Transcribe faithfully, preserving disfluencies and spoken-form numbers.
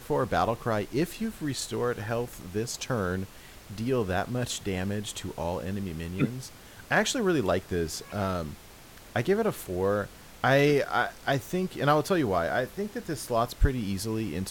for Battlecry, if you've restored health this turn, deal that much damage to all enemy minions. I actually really like this. Um, I give it a four. I, I I think, and I will tell you why. I think that this slots pretty easily into